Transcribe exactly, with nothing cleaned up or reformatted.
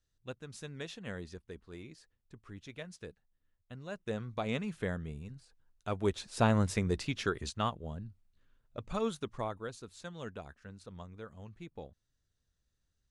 Let them send missionaries, if they please, to preach against it, and let them, by any fair means, of which silencing the teacher is not one, oppose the progress of similar doctrines among their own people.